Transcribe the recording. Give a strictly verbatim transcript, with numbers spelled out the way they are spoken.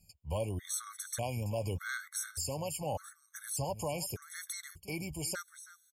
butter, magnum leather, so much more. It's all priced at eighty percent